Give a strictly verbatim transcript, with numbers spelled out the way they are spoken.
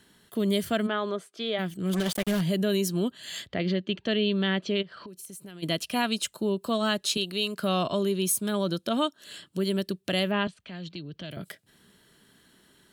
ku neformálnosti a možno až takého hedonizmu. Takže tí, ktorí máte chuť si s nami dať kávičku, koláčik, vínko, olivy, smelo do toho, budeme tu pre vás každý útorok.